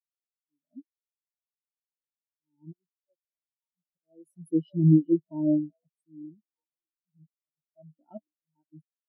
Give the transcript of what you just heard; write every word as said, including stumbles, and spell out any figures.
Um, sensation immediately following a scene. Thumbs up.